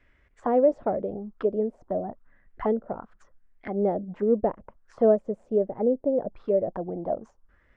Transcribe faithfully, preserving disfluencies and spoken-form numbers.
Cyrus Harding, Gideon Spilett, Pencroft, and Neb drew back so as to see if anything appeared at the windows.